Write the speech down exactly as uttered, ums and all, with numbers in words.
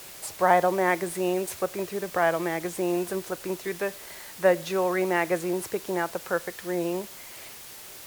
It's bridal magazines, flipping through the bridal magazines and flipping through the, the jewelry magazines, picking out the perfect ring.